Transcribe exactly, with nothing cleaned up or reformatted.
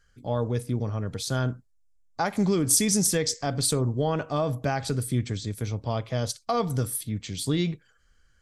are with you one hundred percent. That concludes season six, episode one of Back to the Futures, the official podcast of the Futures League.